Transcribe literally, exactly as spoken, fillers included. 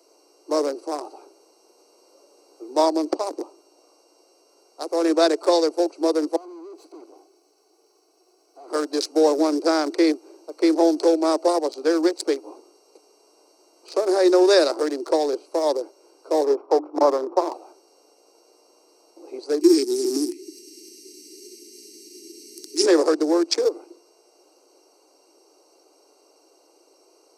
mother and father, mom and papa. I thought anybody called their folks mother and father rich people. I heard this boy one time, came, I came home and told my papa, I said, they're rich people. Son, how you know that? I heard him call his father, call his folks mother and father. He said, they do have a little money. You never heard the word children.